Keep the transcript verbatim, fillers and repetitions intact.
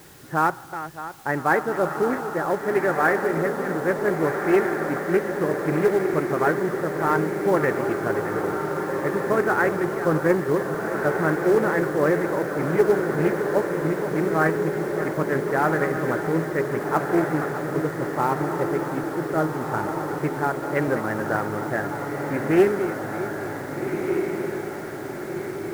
Ein weiterer Punkt, der auffälligerweise im hessischen Gesetzentwurf fehlt, die Pflicht zur Optimierung von Verwaltungsverfahren vor der Digitalisierung. Es ist heute eigentlich Konsensus, dass man ohne eine vorherige Optimierung nicht oft nicht hinreichend die Potenziale der Informationstechnik abrufen und das Verfahren effektiv gestalten kann. Zitat Ende, meine Damen und Herren. Sie sehen,